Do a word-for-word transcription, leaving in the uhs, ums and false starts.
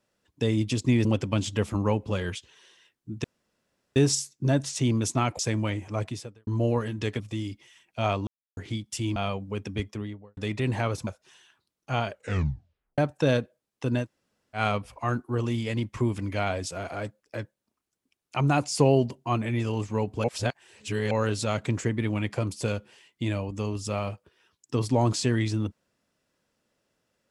They just needed with a bunch of different role players. This Nets team is not the same way. Like you said, they're more indicative of the uh, Heat team uh, with the big three, where they didn't have as much uh, depth that the Nets have aren't really any proven guys. I, I, I I'm not sold on any of those role players or as uh, contributing when it comes to, you know, those uh, those long series in the